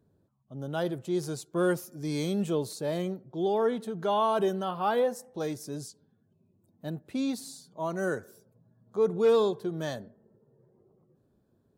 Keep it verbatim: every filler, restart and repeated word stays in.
On the night of Jesus' birth, the angels sang, "Glory to God in the highest places, and peace on earth, goodwill to men."